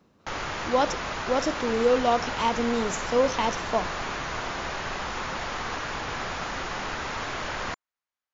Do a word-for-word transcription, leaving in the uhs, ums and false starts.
What what do you look at me so hard for?